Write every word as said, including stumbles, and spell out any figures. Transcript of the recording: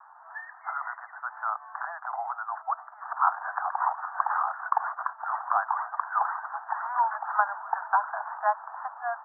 Hallo, wir Blitzwatcher. Keine der Ohren noch und die Sprache der Tausend. Zum Beispiel Luft. Bewegung ist immer eine gute Sache. Stärkt die Fitness.